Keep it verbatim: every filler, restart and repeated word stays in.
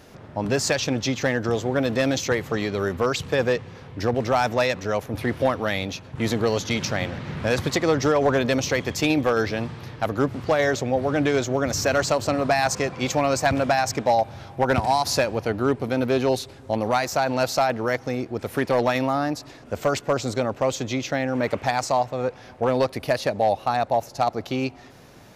On this session of G-Trainer drills, we're going to demonstrate for you the reverse pivot dribble drive layup drill from three-point range using Gorillas G-Trainer. Now this particular drill, we're going to demonstrate the team version, have a group of players, and what we're going to do is we're going to set ourselves under the basket, each one of us having a basketball. We're going to offset with a group of individuals on the right side and left side directly with the free throw lane lines. The first person is going to approach the G-Trainer, make a pass off of it. We're going to look to catch that ball high up off the top of the key.